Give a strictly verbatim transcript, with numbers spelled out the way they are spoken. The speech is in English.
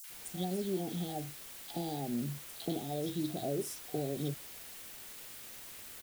as long as you don't have um, an allergy to oats or